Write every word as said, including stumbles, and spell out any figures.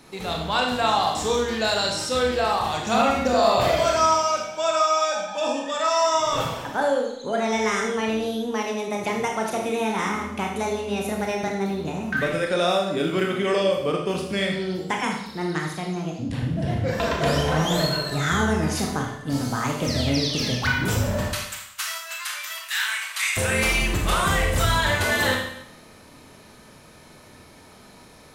मल्ला सोल्ला सोल्ला ठंडा परत परत बहु परत ಅಪ್ಪ ಓರಲ್ಲ ಹಂಗ್ ಮಾಡಿನಿ ಹಿಂಗ್ ಮಾಡಿನಿ ಅಂತ ಚಂದ ಕೊಚ್ಕತ್ತಿದೆಯಲ್ಲ ಕತ್ಲಲ್ಲಿ ನಿನ್ನ ಹೆಸರು ಬರೆಯೋದು ಬಂದ ನಿಮಗೆ ಬರ್ತದಕ್ಕಲ್ಲ ಎಲ್ಲಿ ಬರಿಬೇಕು ಹೇಳೋ ಬರು ತೋರಿಸ್ತೀನಿ ತಕ ನನ್ನ ಮಾಸ್ಟರ್ನಾಗೆ ಯಾವ ನರ್ಸಪ್ಪ ನಿಮ್ಮ ಬಾಯಿಗೆ ಬೆರಳಿಟ್ಟಿದ್ದೆ